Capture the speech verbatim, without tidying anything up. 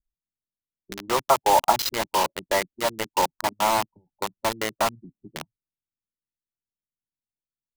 Europako, Asiako eta Ekialdeko Kanadako kostaldeetan bizi da.